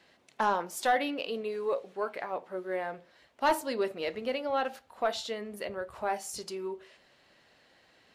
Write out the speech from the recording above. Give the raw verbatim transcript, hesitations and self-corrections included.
um, starting a new workout program, possibly with me. I've been getting a lot of questions and requests to do